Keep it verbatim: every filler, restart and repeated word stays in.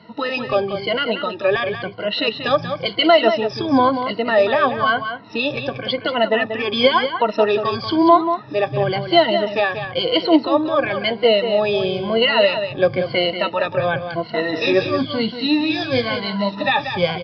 pueden condicionar ni controlar estos proyectos. El tema de los insumos, el tema del agua, ¿sí? Estos proyectos van a tener prioridad por sobre el consumo de las poblaciones. O sea, eh, es un combo realmente muy muy grave lo que se está por aprobar. Es un suicidio de la democracia.